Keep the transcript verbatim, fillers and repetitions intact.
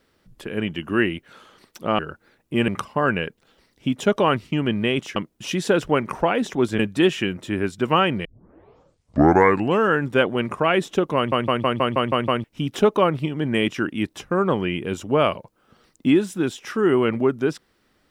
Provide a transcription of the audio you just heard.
to any degree. Uh, incarnate, he took on human nature. Um, she says when Christ was in addition to his divine nature. But I learned that when Christ took on, on, on, on, on, on, on, he took on human nature eternally as well. Is this true, and would this